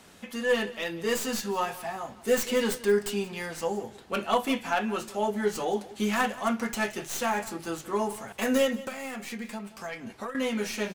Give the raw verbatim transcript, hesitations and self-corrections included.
It in, and this is who I found. This kid is thirteen years old. When Elfie Patton was twelve years old, he had unprotected sex with his girlfriend. And then, bam, she becomes pregnant. Her name is Shen.